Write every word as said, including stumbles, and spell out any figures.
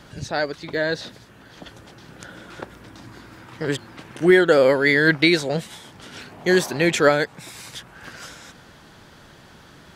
inside with you guys. There's weirdo over here, Diesel. Here's the new truck.